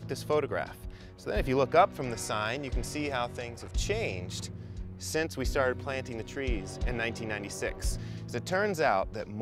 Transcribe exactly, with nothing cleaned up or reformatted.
this photograph. So then if you look up from the sign, you can see how things have changed since we started planting the trees in nineteen ninety-six. As it turns out that